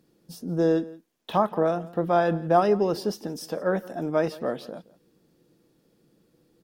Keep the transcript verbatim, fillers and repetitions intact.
The Tok'ra provide valuable assistance to Earth and vice versa.